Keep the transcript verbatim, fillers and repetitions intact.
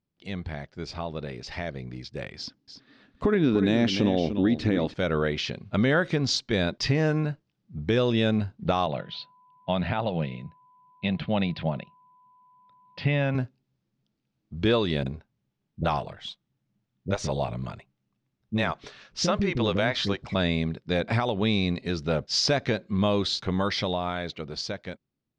impact this holiday is having these days. According to the National, National Retail Federation, Americans spent ten billion dollars on Halloween in twenty twenty. ten billion dollars. That's a lot of money. Now, some people have actually claimed that Halloween is the second most commercialized or the second